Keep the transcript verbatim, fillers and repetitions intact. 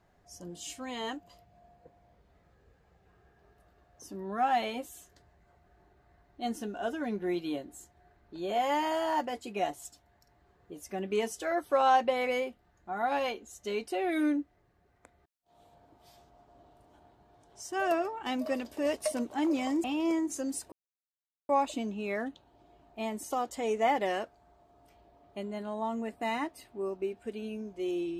some shrimp, some rice, and some other ingredients. Yeah, I bet you guessed. It's going to be a stir fry, baby. All right, stay tuned. So I'm going to put some onions and some squash in here and saute that up. And then along with that, we'll be putting the